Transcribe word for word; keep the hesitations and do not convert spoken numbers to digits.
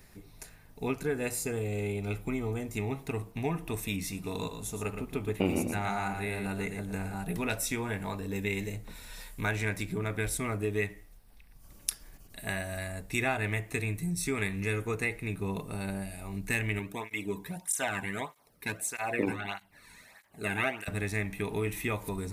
Oltre ad essere in alcuni momenti molto, molto fisico, soprattutto per chi Mhm. sta alla, alla regolazione, no, delle vele, immaginati che una persona deve eh, tirare, mettere in tensione, in gergo tecnico, eh, un termine un po' ambiguo, cazzare, no? Cazzare Mm. la, la randa, per esempio, o il fiocco, che